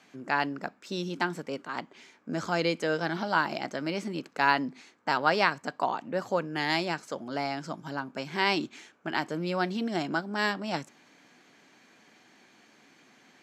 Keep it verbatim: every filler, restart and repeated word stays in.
กันกับพี่ที่ตั้งสเตตัสไม่ค่อยได้เจอกันเท่าไหร่อาจจะไม่ได้สนิทกันแต่ว่าอยากจะกอดด้วยคนนะอยากส่งแรงส่งพลังไปให้มันอาจจะมีวันที่เหนื่อยมากๆไม่อยาก